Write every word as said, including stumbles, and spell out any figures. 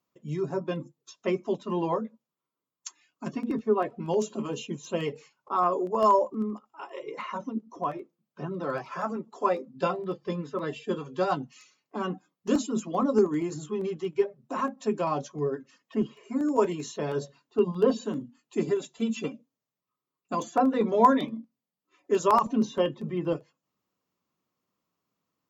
you have been faithful to the Lord? I think if you're like most of us, you'd say, uh, well, I haven't quite been there. I haven't quite done the things that I should have done. And this is one of the reasons we need to get back to God's word, to hear what he says, to listen to his teaching. Now, Sunday morning is often said to be the